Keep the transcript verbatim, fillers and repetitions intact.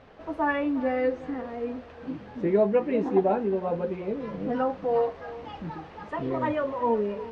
Po sa Rangers, hi. Sige, Obra Prince, di ba? Di ba babatiin? Hello po. Saan po kayo umuwi?